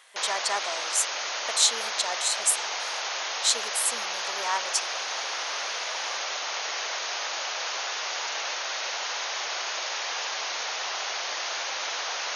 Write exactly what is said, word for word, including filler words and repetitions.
judge others, but she had judged herself. She had seen the reality.